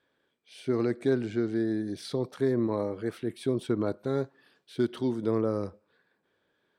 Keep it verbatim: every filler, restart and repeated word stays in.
sur lequel je vais centrer ma réflexion de ce matin se trouve dans la